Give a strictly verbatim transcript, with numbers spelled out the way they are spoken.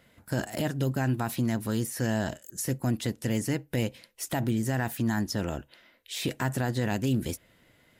că Erdogan va fi nevoit să se concentreze pe stabilizarea finanțelor și atragerea de investiții.